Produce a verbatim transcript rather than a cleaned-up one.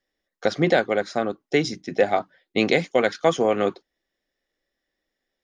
Kas midagi oleks saanud teisiti teha ning ehk oleks kasu olnud